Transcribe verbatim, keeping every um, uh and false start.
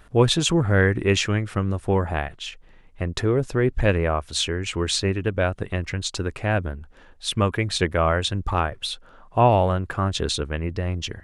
Voices were heard issuing from the forehatch, and two or three petty officers were seated about the entrance to the cabin, smoking cigars and pipes, all unconscious of any danger.